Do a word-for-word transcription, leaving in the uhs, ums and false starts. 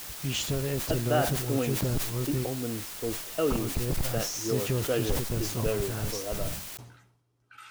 بیشتر اطلاعات موجود در مورد کاغب از سه جور کشف دست آمده است.